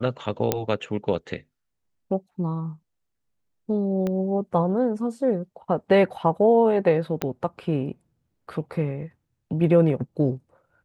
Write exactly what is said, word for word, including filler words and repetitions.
나 과거가 좋을 것 같아. 그렇구나. 어, 나는 사실 과- 내 과거에 대해서도 딱히 그렇게 미련이 없고,